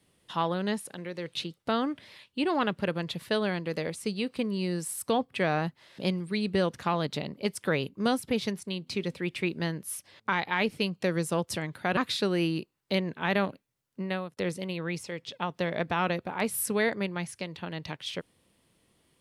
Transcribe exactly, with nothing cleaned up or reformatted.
hollowness under their cheekbone. You don't want to put a bunch of filler under there. So you can use Sculptra and rebuild collagen. It's great. Most patients need two to three treatments. I, I think the results are incredible. Actually, and I don't know if there's any research out there about it, but I swear it made my skin tone and texture.